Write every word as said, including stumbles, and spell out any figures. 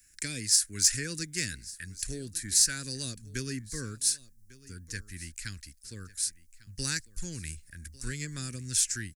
Geis was hailed again and told to saddle up Billy Burt's, the deputy county clerk's, black pony and bring him out on the street.